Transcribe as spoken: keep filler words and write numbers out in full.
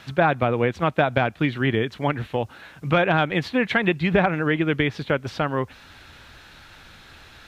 It's bad, by the way. It's not that bad. Please read it. It's wonderful. But um, instead of trying to do that on a regular basis throughout the summer,